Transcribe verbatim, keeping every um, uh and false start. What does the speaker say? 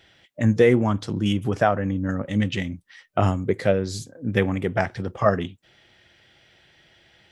and they want to leave without any neuroimaging um, because they want to get back to the party.